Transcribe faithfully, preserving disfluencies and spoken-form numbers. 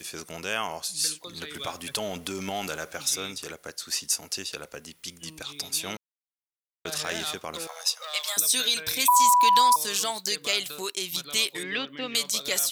effets secondaires. Alors, la plupart du temps, on demande à la personne si elle n'a pas de soucis de santé, si elle n'a pas des pics d'hypertension. Le travail est fait par le pharmacien. Et bien sûr, il précise que dans ce genre de cas, il faut éviter l'automédication.